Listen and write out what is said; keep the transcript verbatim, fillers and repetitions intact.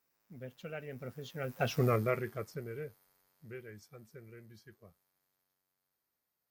Bertsolarien profesionaltasuna aldarrikatzen ere, bera izan zen lehenbizikoa.